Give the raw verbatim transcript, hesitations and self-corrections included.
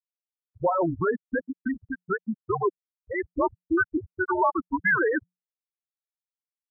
While race second-place Ricky Phillips and top third Ramirez